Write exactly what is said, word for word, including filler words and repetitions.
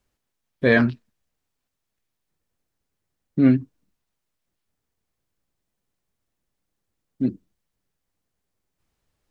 فاهم. مم. مم.